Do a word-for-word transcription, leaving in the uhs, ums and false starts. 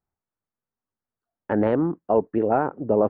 Anem al Pilar de la